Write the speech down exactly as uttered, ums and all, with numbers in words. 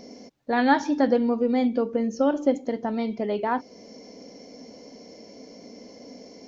La nascita del movimento open source è strettamente legata